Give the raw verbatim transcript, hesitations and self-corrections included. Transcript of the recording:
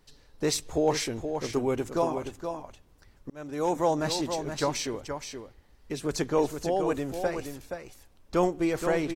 this portion, this portion of the Word of, of God. Word of God. Remember, the overall message, the overall of, message Joshua of Joshua is we're to go forward, to go forward in, forward faith. in faith. Don't be afraid, Don't